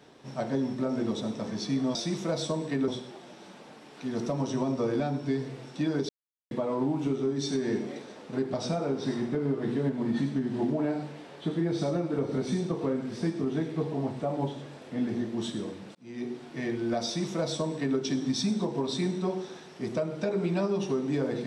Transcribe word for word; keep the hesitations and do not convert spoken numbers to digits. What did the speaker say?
Acá hay un plan de los santafesinos. Las cifras son que, los, que lo estamos llevando adelante. Quiero decir que para orgullo yo hice repasar al secretario de Regiones, Municipios y Comunas. Yo quería saber de los trescientos cuarenta y seis proyectos cómo estamos en la ejecución. Y eh, las cifras son que el ochenta y cinco por ciento están terminados o en vía de ejecución.